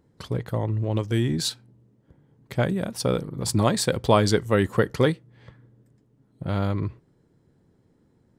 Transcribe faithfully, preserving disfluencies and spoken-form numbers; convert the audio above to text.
click on one of these. Okay, yeah, so that's nice. It applies it very quickly. Um,